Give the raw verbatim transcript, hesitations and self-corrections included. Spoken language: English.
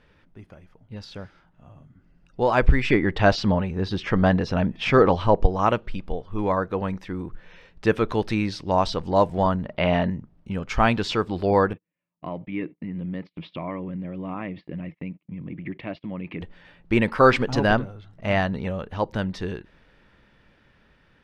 Be faithful. Yes, sir. Um, well, I appreciate your testimony. This is tremendous, and I'm sure it'll help a lot of people who are going through difficulties, loss of loved one, and you know, trying to serve the Lord, albeit in the midst of sorrow in their lives. And I think you know, maybe your testimony could be an encouragement to them, and you know, help them to